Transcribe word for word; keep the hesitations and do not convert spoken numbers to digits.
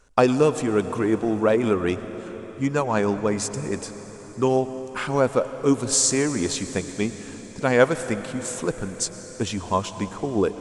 I love your agreeable raillery. You know I always did. Nor, however over-serious you think me, did I ever think you flippant, as you harshly call it.